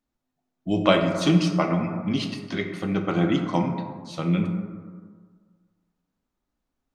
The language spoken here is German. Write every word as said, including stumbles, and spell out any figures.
wobei die Zündspannung nicht direkt von der Batterie kommt, sondern